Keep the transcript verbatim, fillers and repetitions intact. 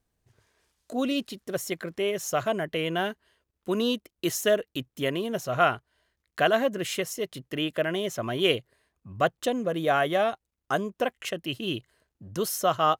कूलीचित्रस्य कृते सहनटेन पुनीत् इस्सर् इत्यनेन सह कलहदृश्यस्य चित्रीकरणे समये बच्चन् वर्याय अन्त्रक्षतिः दुस्सहा